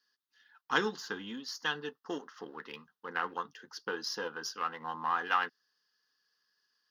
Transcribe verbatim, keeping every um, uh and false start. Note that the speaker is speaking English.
I also use standard port forwarding when I want to expose servers running on my line.